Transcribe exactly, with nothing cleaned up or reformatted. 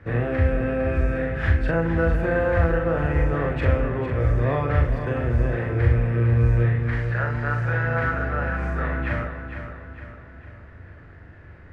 چند دفعه اربعینا کرد و بلا رفته چند دفعه